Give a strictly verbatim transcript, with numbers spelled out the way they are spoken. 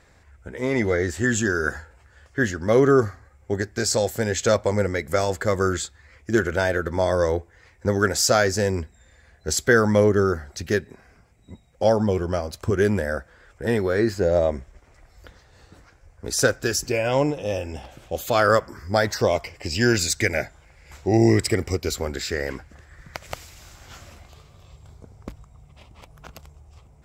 But anyways, here's your here's your motor. We'll get this all finished up. I'm going to make valve covers either tonight or tomorrow, and then we're going to size in a spare motor to get our motor mounts put in there. But anyways, um, let me set this down and I'll fire up my truck, because yours is gonna, ooh, it's gonna put this one to shame.